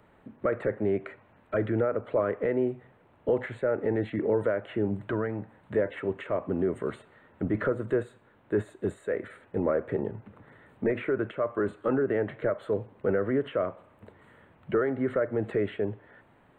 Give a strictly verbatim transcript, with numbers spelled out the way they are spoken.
my technique, I do not apply any ultrasound energy or vacuum during the actual chop maneuvers. And because of this, this is safe, in my opinion. Make sure the chopper is under the entry capsule whenever you chop. During defragmentation,